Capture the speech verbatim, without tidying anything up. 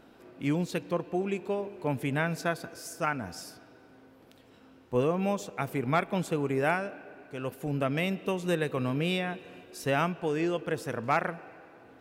y un sector público con finanzas sanas. Podemos afirmar con seguridad que los fundamentos de la economía se han podido preservar